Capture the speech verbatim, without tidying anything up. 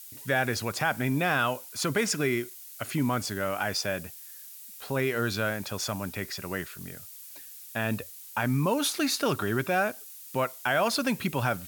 that is what's happening now. So basically, a few months ago, I said, play Urza until someone takes it away from you. And I mostly still agree with that, but I also think people have